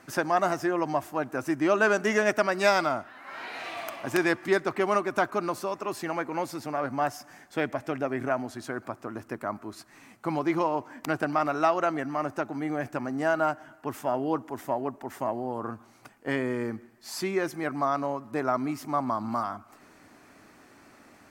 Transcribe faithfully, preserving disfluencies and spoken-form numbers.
semanas han sido los más fuertes. Así, Dios le bendiga en esta mañana. Así, despiertos, qué bueno que estás con nosotros. Si no me conoces, una vez más, soy el pastor David Ramos y soy el pastor de este campus. Como dijo nuestra hermana Laura, mi hermano está conmigo en esta mañana. Por favor, por favor, por favor. Eh, sí es mi hermano de la misma mamá.